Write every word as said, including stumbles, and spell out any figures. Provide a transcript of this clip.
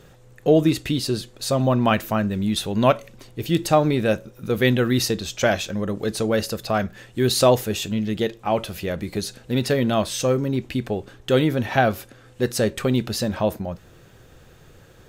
all these pieces, someone might find them useful. Not if you tell me that the vendor reset is trash and what a, it's a waste of time, you're selfish and you need to get out of here. Because let me tell you now, so many people don't even have, let's say, twenty percent health mod.